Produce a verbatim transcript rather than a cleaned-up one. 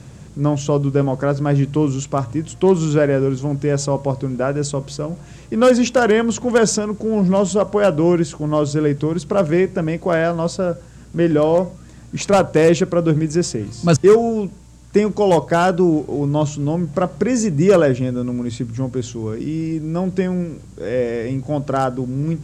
não só do Democratas, mas de todos os partidos. Todos os vereadores vão ter essa oportunidade, essa opção. E nós estaremos conversando com os nossos apoiadores, com os nossos eleitores, para ver também qual é a nossa melhor estratégia para dois mil e dezesseis. Mas eu tenho colocado o nosso nome para presidir a legenda no município de João Pessoa e não tenho é, encontrado muito